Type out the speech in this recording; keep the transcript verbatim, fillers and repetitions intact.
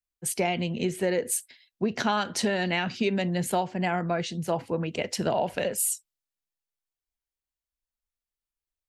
understanding is that it's we can't turn our humanness off and our emotions off when we get to the office.